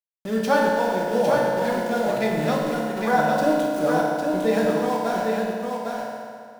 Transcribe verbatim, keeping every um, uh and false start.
They were trying to pull me more. Every time I came to help them, the raft tilted. The raft tilted. They had to crawl back. They had to crawl back.